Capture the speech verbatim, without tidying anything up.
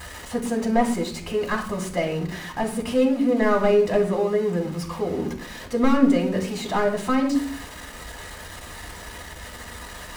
had sent a message to King Athelstane, as the king who now reigned over all England was called, demanding that he should either find